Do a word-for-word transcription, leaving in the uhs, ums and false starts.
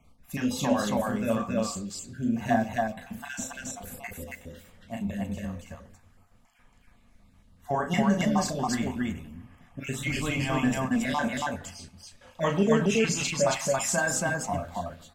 feel sorry for those who had had confessed and been killed. For in the gospel reading, which is usually known as the Beatitudes, our Lord Jesus Christ says in part,